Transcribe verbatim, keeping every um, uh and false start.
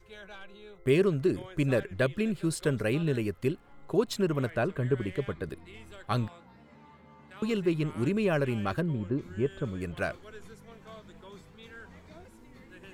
பேருந்து பின்னர் Dublin Houston ரயில் நிலையத்தில் கோச் நிறுவனத்தால் கண்டுபிடிக்கப்பட்டது, அங்கு ரயில்வேயின் உரிமையாளரின் மகன் மீது ஏற்ற முயன்றார்.